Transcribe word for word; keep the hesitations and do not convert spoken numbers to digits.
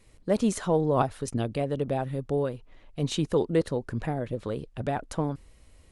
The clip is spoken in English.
Letty's whole life was now gathered about her boy, and she thought little, comparatively, about Tom.